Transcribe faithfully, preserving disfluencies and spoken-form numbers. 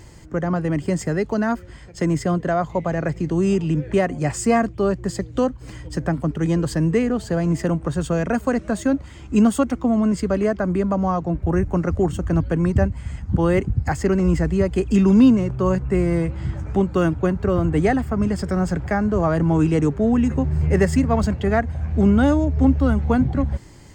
programas de emergencia de CONAF, se ha iniciado un trabajo para restituir, limpiar y asear todo este sector, se están construyendo senderos, se va a iniciar un proceso de reforestación y nosotros como municipalidad también vamos a concurrir con recursos que nos permitan poder hacer una iniciativa que ilumine todo este punto de encuentro donde ya las familias se están acercando, va a haber mobiliario público, es decir, vamos a entregar un nuevo punto de encuentro